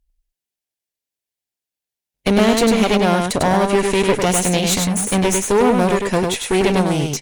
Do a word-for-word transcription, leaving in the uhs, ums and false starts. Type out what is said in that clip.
Imagine heading off to all of your favorite destinations in this Thor Motor Coach Freedom Elite.